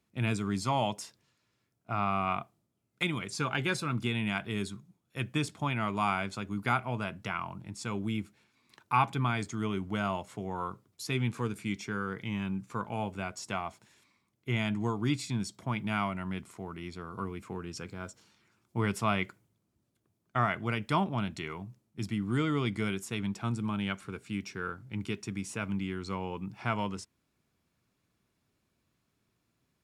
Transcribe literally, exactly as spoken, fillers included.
And as a result, uh, anyway, so I guess what I'm getting at is at this point in our lives, like we've got all that down. And so we've optimized really well for saving for the future and for all of that stuff. And we're reaching this point now in our mid forties or early forties, I guess, where it's like, all right, what I don't want to do is be really, really good at saving tons of money up for the future and get to be seventy years old and have all this